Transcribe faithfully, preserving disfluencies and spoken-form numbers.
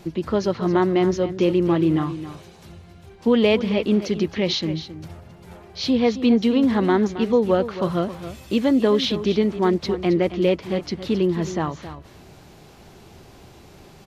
because of Hamam Mamzob Deli Molino, who led her into depression. She has been doing her mom's evil work for her, even though she didn't want to, and that led her to killing herself.